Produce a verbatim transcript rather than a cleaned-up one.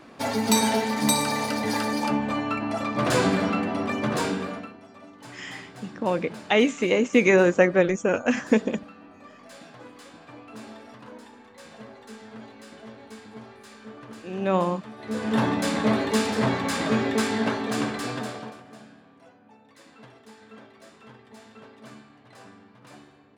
Y como que ahí sí, ahí sí quedó desactualizado. No.